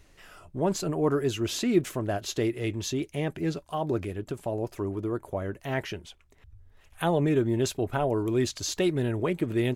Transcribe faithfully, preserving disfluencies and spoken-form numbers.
Once an order is received from that state agency, A M P is obligated to follow through with the required actions. Alameda Municipal Power released a statement in wake of the